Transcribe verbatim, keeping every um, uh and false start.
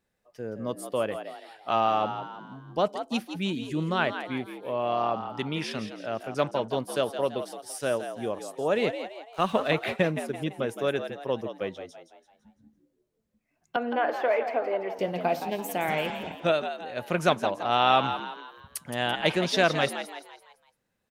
uh, not story. Uh, but if we unite with uh, the mission, uh, for example, don't sell products, sell your story, how I can submit my story to product pages? I'm not sure I totally understand the question. I'm sorry. Uh, for example, um, uh, I can share my